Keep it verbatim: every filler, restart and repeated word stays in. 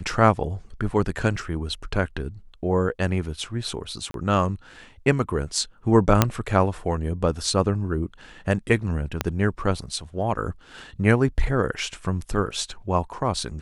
travel before the country was protected or any of its resources were known, immigrants who were bound for California by the southern route and ignorant of the near presence of water nearly perished from thirst while crossing